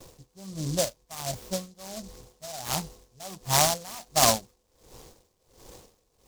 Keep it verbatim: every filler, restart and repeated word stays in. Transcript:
is dimly lit by a single, bare, low-power light bulb.